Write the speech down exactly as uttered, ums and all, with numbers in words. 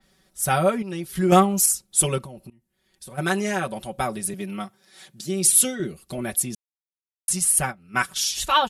Ça a une influence sur le contenu, sur la manière dont on parle des événements. Bien sûr qu'on attise si ça marche. Je suis fâchée.